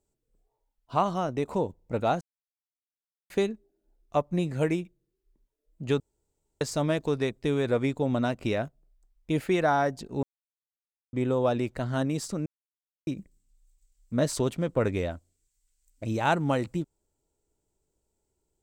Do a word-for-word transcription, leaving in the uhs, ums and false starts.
हाँ हाँ देखो प्रकाश, फिर अपनी घड़ी जो समय को देखते हुए रवि को मना किया कि फिर आज उन बिलों वाली कहानी सुन। मैं सोच में पड़ गया, यार मल्टी